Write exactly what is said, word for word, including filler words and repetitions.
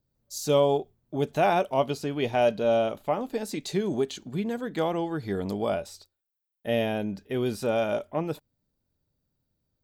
So with that, obviously we had uh, Final Fantasy two, which we never got over here in the West, and it was uh, on the